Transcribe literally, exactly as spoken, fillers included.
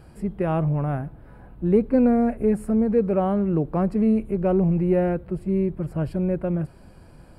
ਅਸੀਂ ਤਿਆਰ ਹੋਣਾ है। लेकिन इस समय के दौरान लोगों च भी ये गल हुंदी है, तुसी प्रशासन ने तो मैं